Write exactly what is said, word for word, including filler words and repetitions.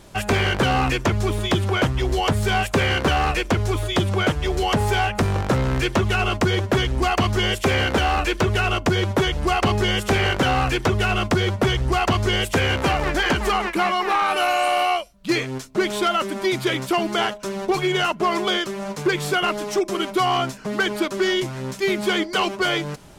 Stand up if the pussy is wet, you want sex. Stand up if the pussy is wet, you want sex. If you got a big dick, grab a bitch. Stand up if you got a big dick, grab a bitch. Stand up if you got a big dick, grab a bitch. Stand up, hands up, Colorado. Yeah, big shout out to D J Tomac, Boogie Down Berlin. Big shout out to Trooper the Dawn, Meant to Be, D J Nobe.